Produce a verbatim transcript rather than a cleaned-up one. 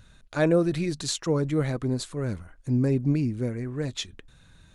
I know that he has destroyed your happiness forever, and made me very wretched.